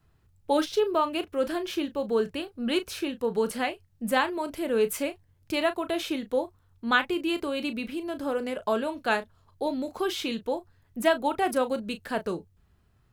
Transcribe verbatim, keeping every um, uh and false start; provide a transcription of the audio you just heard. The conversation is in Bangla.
পশ্চিমবঙ্গের প্রধান শিল্প বলতে মৃৎশিল্প বোঝায়, যার মধ্যে রয়েছে টেরাকোটা শিল্প, মাটি দিয়ে তৈরি বিভিন্ন ধরনের অলংকার ও মুখোশ শিল্প, যা গোটা জগৎ বিখ্যাত।